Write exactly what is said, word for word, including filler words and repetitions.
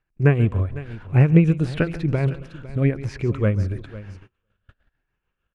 Nay, boy, I have neither the strength to bound, nor yet the skill to aim with it.